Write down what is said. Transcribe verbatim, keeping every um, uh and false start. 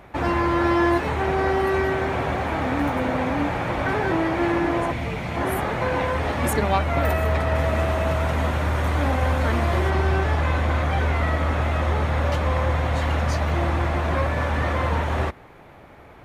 He's gonna walk there.